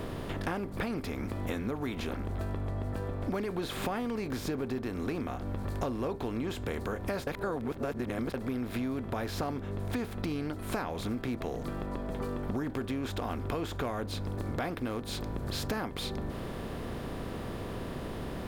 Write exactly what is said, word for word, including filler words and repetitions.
and painting in the region. When it was finally exhibited in Lima, a local newspaper estimated that the image had been viewed by some fifteen thousand people, reproduced on postcards, banknotes, stamps,